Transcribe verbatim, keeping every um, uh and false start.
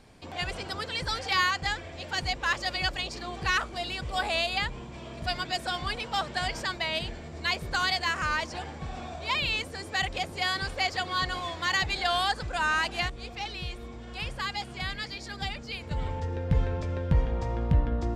Eu me sinto muito lisonjeada em fazer parte. Eu venho à frente do carro com Elinho Correia, que foi uma pessoa muito importante também na história da rádio. E é isso, espero que esse ano seja um ano maravilhoso pro Águia e feliz. Quem sabe esse ano a gente não ganha o título.